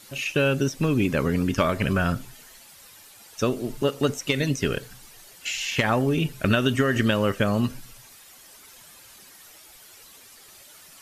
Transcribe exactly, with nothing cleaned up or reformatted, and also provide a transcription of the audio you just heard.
watch uh, this movie that we're going to be talking about. So let, let's get into it, shall we? Another George Miller film.